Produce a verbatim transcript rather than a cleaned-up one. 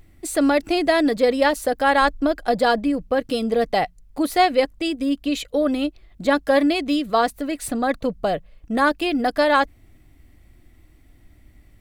समर्थें दा नजरिया सकारात्मक अजादी उप्पर केंद्रत ऐ, कुसै व्यक्ति दी किश होने जां करने दी वास्तविक समर्थ उप्पर, नां के नकारात्मक।